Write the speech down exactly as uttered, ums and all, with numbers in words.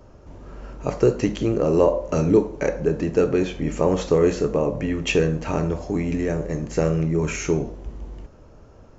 after taking A lot A Look At The Database We found stories about Bill Chen Tan Howe Liang and Zhang Youshuo